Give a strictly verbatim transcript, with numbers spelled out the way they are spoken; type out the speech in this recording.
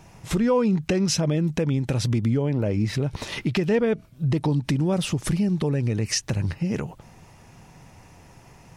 Sufrió intensamente mientras vivió en la isla y que debe de continuar sufriéndola en el extranjero.